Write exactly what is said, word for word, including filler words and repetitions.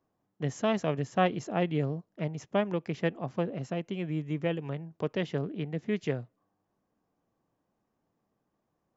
The size of the site is ideal, and its prime location offers exciting redevelopment potential in the future.